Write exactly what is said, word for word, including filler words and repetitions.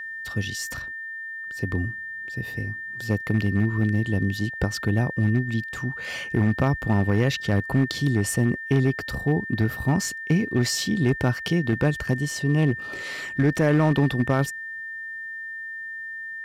registre. C'est bon, c'est fait. Vous êtes comme des nouveau-nés de la musique parce que là, on oublie tout et on part pour un voyage qui a conquis les scènes électro de France et aussi les parquets de bal traditionnels. Le talent dont on parle,